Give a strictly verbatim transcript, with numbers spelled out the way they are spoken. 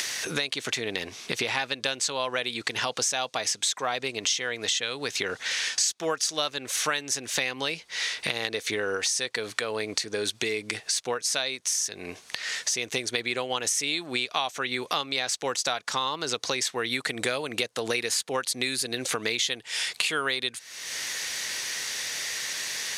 Thank you for tuning in. If you haven't done so already, you can help us out by subscribing and sharing the show with your sports-loving friends and family. And if you're sick of going to those big sports sites and seeing things maybe you don't want to see, we offer you um yeah sports dot com as a place where you can go and get the latest sports news and information curated.